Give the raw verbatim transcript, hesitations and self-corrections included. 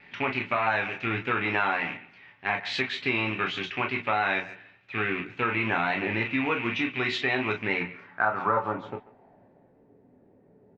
twenty-five through thirty-nine. Acts sixteen, verses twenty-five through thirty-nine. And if you would, would you please stand with me out of reverence for